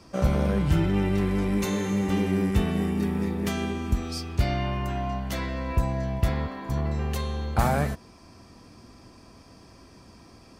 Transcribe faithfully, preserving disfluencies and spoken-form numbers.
years. I